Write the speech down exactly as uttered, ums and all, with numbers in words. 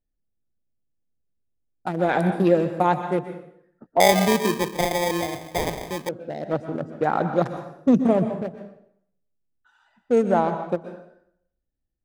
Vabbè, anch'io infatti ho un potere lettere per terra sulla spiaggia. Esatto.